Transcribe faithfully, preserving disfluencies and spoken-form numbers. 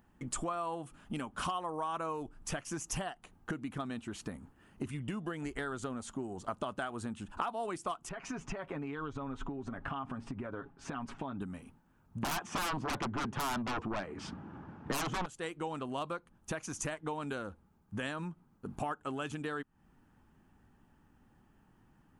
Big twelve, you know, Colorado, Texas Tech could become interesting. If you do bring the Arizona schools, I thought that was interesting. I've always thought Texas Tech and the Arizona schools in a conference together sounds fun to me. That sounds like a good time both ways. Arizona State going to Lubbock, Texas Tech going to them, part a legendary.